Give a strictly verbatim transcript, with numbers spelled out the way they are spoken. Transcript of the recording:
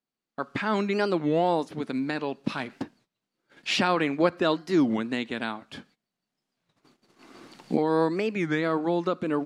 are pounding on the walls with a metal pipe, shouting what they'll do when they get out. Or maybe they are rolled up in a